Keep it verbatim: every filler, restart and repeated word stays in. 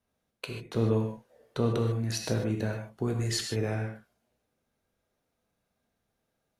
que todo, todo en esta vida puede esperar.